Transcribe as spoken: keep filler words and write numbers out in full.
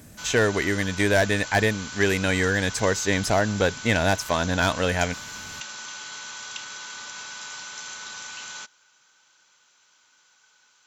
sure what you were going to do there. I didn't I didn't really know you were going to torch James Harden, but, you know, that's fun, and I don't really have it.